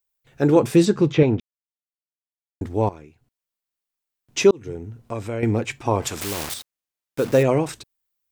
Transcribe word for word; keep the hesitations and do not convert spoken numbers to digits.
and what physical changes and why. Children are very much part of loss, but they are often